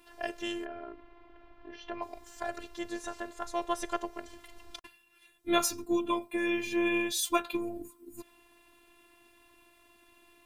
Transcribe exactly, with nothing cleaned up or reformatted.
a été euh, justement fabriqué d'une certaine façon. Toi, c'est quoi ton point de vue? Merci beaucoup. Donc, euh, je souhaite que vous... vous...